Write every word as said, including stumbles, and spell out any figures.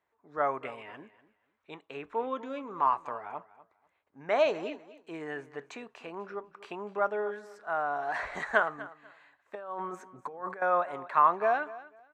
Rodan. In April, we're doing Mothra. May is the two King King Brothers uh, um, films, Gorgo and Conga.